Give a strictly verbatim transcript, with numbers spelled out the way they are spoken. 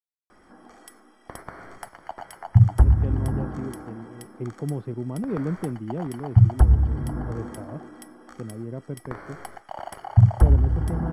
Es que él no haya sido, él, él como ser humano, y él lo entendía, y él lo decía, lo, lo aceptaba, que nadie era perfecto, pero en este tema